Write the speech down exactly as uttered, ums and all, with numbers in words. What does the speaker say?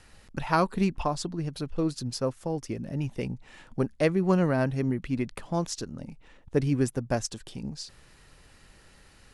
But how could he possibly have supposed himself faulty in anything, when everyone around him repeated constantly that he was the best of kings?